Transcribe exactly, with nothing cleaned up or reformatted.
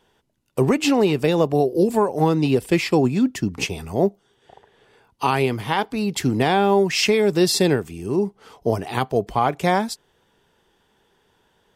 originally available over on the official YouTube channel, I am happy to now share this interview on Apple Podcasts,